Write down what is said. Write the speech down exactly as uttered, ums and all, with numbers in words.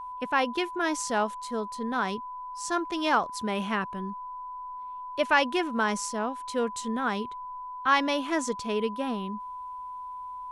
If I give myself till tonight, something else may happen. If I give myself till tonight, I may hesitate again.